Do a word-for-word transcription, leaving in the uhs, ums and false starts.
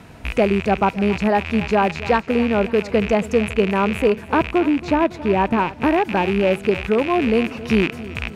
Tele top up ने झलक की जज जैकलीन और कुछ कंटेस्टेंट्स के नाम से आपको रिचार्ज किया था और अब बारी है इसके प्रोमो लिंक की।